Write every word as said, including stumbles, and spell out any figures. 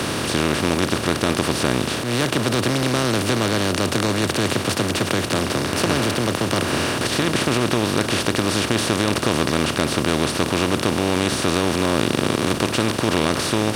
Myślę, żebyśmy mogli tych projektantów ocenić. Jakie będą te minimalne wymagania dla tego obiektu, jakie postawicie projektantom? Co będzie w tym akwaparku? Chcielibyśmy, żeby to było jakieś takie dosyć miejsce wyjątkowe dla mieszkańców Białegostoku, żeby to było miejsce zarówno wypoczynku, relaksu,